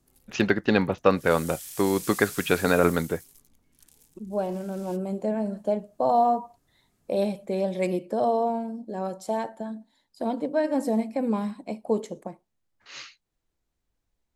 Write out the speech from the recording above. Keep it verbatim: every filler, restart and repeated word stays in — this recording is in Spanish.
Siento que tienen bastante onda. ¿Tú, tú qué escuchas generalmente? Bueno, normalmente me gusta el pop, este, el reggaetón, la bachata. Son el tipo de canciones que más escucho, pues.